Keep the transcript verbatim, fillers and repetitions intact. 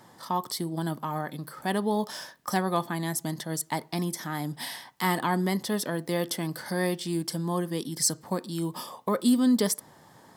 talk to one of our incredible Clever Girl Finance mentors at any time. And our mentors are there to encourage you, to motivate you, to support you, or even just